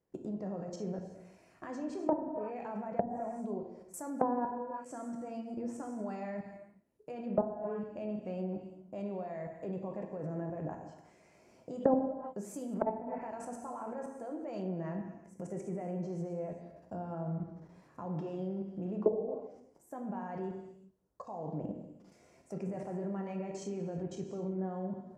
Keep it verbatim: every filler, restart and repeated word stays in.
interrogativa, a gente vai ter a variação do somebody, something e o somewhere, anybody, anything, anywhere, any qualquer coisa, na verdade. Então, sim, vai colocar essas palavras também, né? Se vocês quiserem dizer um, alguém me ligou, somebody called me. Se eu quiser fazer uma negativa do tipo eu não